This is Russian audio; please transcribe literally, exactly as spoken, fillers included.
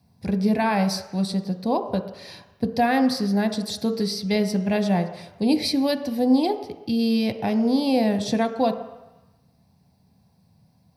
продираясь сквозь этот опыт, пытаемся, значит, что-то из себя изображать. У них всего этого нет, и они широко